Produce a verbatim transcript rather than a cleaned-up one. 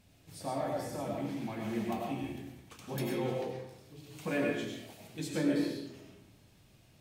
सारा हिस्सा अभी हमारे लिए बाकी है, वही यूरोप, फ्रेंच, स्पेनिश,